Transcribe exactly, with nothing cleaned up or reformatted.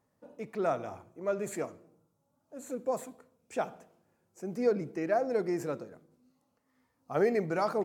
Iklala, y maldición. Ese es el posuk, pshat. Sentido literal de lo que dice la Torá. Amin braja